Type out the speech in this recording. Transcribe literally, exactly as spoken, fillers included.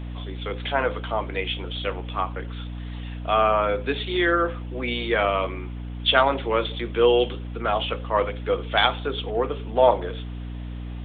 So it's kind of a combination of several topics. Uh, this year, we um, challenge was to build the mousetrap car that could go the fastest or the longest